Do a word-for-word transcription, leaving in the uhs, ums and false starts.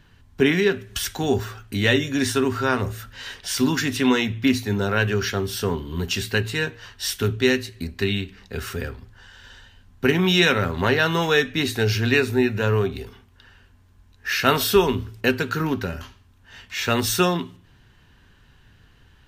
Привет, Псков, я Игорь Саруханов. Слушайте мои песни на радио Шансон на частоте сто пять и три эф эм. Премьера, моя новая песня «Железные дороги». Шансон – это круто. Шансон